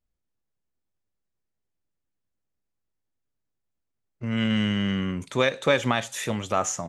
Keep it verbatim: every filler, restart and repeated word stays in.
Hum, tu, é- tu és mais de filmes de ação.